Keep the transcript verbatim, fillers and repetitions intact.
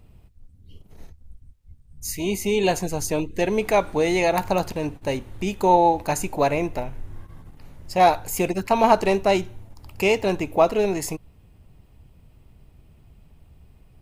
Sí, sí, la sensación térmica puede llegar hasta los treinta y pico, casi cuarenta. O sea, si ahorita estamos a treinta y, ¿qué? treinta y cuatro, treinta y cinco.